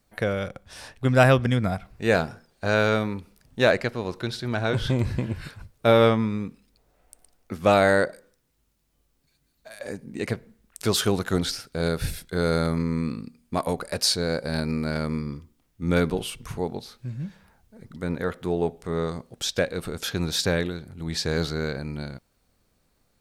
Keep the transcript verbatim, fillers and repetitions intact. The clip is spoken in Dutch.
Ik, uh, ik ben daar heel benieuwd naar. Ja, um, ja, ik heb wel wat kunst in mijn huis. um, waar... Uh, ik heb veel schilderkunst, uh, f- um, maar ook etsen en um, meubels bijvoorbeeld. Mm-hmm. Ik ben erg dol op, uh, op stij- uh, verschillende stijlen, Louis Seize en... Uh,